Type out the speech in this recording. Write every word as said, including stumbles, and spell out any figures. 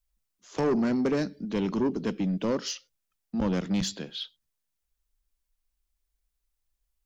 Fou membre del grup de pintors modernistes.